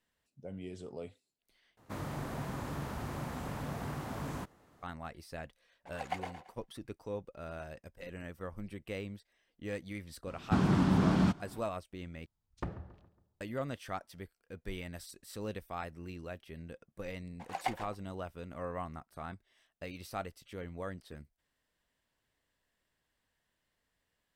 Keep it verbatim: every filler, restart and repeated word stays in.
immediately. And like you said, uh, you won cups with the club, uh, appeared in over one hundred games. You, you even scored a hat-trick as well as being made. You're on the track to be, uh, being a solidified Leigh legend, but in two thousand eleven, or around that time, uh, you decided to join Warrington.